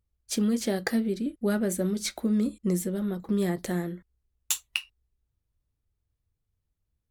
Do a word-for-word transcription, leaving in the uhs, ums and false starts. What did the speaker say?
kimwe kyakabiri waabazamu kikumi niziba makumi ataano.